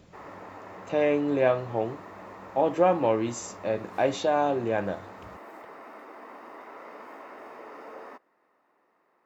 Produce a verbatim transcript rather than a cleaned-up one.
Tang Liang Hong, Audra Morrice, and Aisyah Lyana.